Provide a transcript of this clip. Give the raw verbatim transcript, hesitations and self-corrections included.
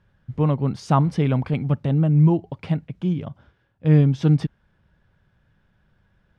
i bund og grund samtale omkring, hvordan man må og kan agere. Øhm, sådan til